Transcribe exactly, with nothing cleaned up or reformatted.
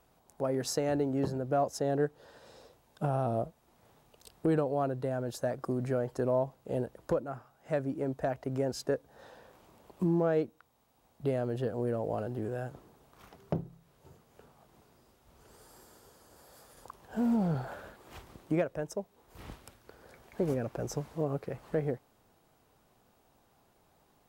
while you're sanding using the belt sander. Uh, we don't want to damage that glue joint at all, and putting a heavy impact against it might damage it, and we don't want to do that. You got a pencil? I think I got a pencil. Oh, okay, right here.